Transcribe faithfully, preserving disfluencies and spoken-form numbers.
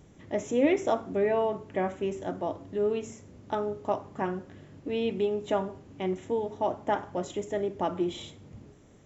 a series of biographies about Louis Ng Kok Kwang Wee Beng Chong and Foo Hong Tatt was recently published